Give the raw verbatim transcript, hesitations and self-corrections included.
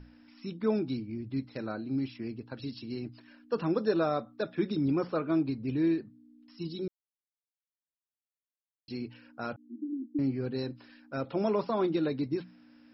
시경기 유두 텔라 링미 쉐기 탑시치기 또 당고들라 딱 벽이 니마 살강기 딜 시징 지 아 요레 통말로 상황길라기